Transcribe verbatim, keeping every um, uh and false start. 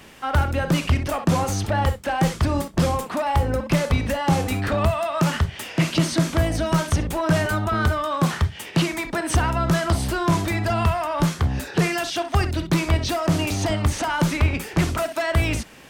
La rabbia di chi troppo aspetta è tutto quello che vi dedico. E chi è sorpreso alzi pure la mano, chi mi pensava meno stupido. Rilascio a voi tutti i miei giorni sensati, che preferisco